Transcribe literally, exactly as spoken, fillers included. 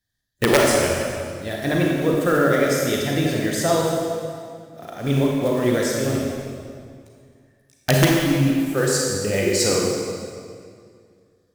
It was. Yeah, and I mean, what for, I guess, the attendees and yourself, uh, I mean, what, what were you guys feeling? I think the first day, so